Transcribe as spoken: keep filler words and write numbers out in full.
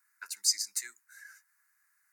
That's from season two.